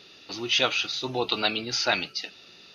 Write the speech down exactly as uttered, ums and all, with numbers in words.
прозвучавший в субботу на мини-саммите.